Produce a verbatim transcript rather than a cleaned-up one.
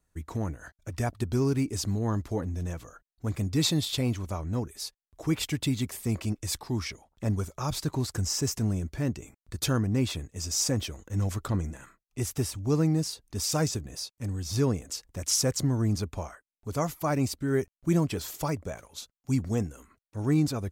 every corner, adaptability is more important than ever. When conditions change without notice, quick strategic thinking is crucial. And with obstacles consistently impending, determination is essential in overcoming them. It's this willingness, decisiveness, and resilience that sets Marines apart. With our fighting spirit, we don't just fight battles, we win them. Marines are the